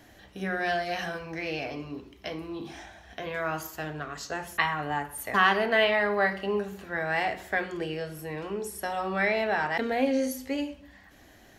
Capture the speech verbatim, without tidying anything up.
you're really hungry and and and you're also nauseous. I have that too. Todd and I are working through it from LeoZooms, so don't worry about it. It might just be